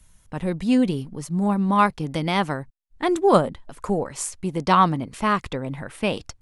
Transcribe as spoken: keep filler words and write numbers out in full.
but her beauty was more marked than ever, and would, of course, be the dominant factor in her fate.